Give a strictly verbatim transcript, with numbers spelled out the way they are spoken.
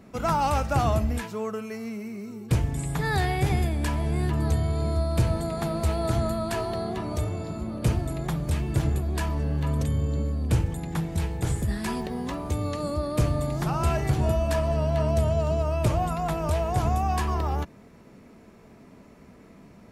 राधानी जोडली